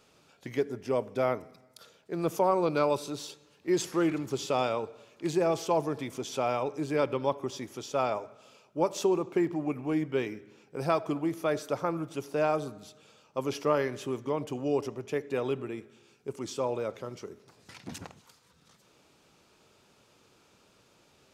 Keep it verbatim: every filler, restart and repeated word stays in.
to get the job done. In the final analysis, is freedom for sale? Is our sovereignty for sale? Is our democracy for sale? What sort of people would we be, and how could we face the hundreds of thousands of Australians who have gone to war to protect our liberty if we sold our country?